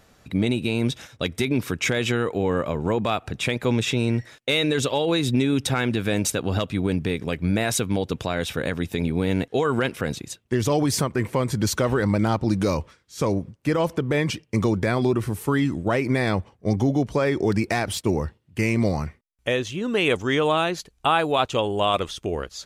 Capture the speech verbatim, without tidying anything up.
mini games like digging for treasure or a robot Pachinko machine. And there's always new timed events that will help you win big, like massive multipliers for everything you win or rent frenzies. There's always something fun to discover in Monopoly Go. So get off the bench and go download it for free right now on Google Play or the App Store. Game on. As you may have realized, I watch a lot of sports.